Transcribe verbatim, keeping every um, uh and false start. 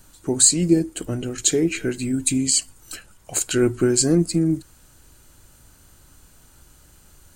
proceeded to undertake her duties of representing